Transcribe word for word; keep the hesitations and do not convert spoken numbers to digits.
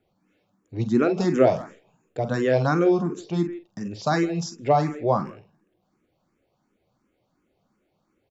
Vigilante Drive, Kadayanallur Street, and Science Drive one.